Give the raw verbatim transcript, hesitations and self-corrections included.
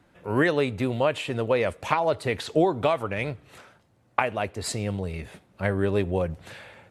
really do much in the way of politics or governing, I'd like to see him leave. I really would.